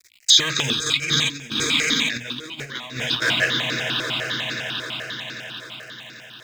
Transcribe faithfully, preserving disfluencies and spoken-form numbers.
circle and a little round